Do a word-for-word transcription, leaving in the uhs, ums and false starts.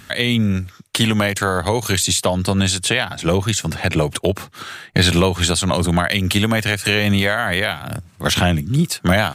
één kilometer hoger is die stand, dan is het ja, is logisch, want het loopt op. Is het logisch dat zo'n auto maar één kilometer heeft gereden in een jaar? Ja, waarschijnlijk niet. Maar ja,